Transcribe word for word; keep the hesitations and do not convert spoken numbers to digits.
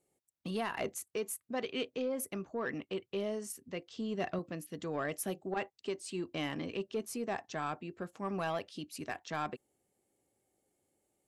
Yeah, it's it's but it is important. It is the key that opens the door. It's like what gets you in. It, it gets you that job. You perform well, it keeps you that job.